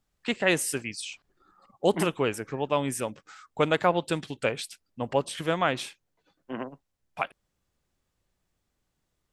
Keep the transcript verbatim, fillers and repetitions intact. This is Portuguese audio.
Porquê que há esses avisos? Outra coisa, que eu vou dar um exemplo. Quando acaba o tempo do teste, não podes escrever mais. Uhum. Pá,